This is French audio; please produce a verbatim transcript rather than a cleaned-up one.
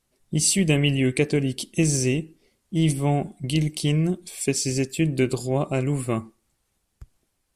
Issu d'un milieu catholique aisé, Ivan Guilkine fait ses études de droit à Louvain.